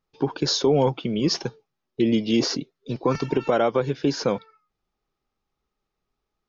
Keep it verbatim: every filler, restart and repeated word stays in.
"Porque sou um alquimista?" ele disse enquanto preparava a refeição.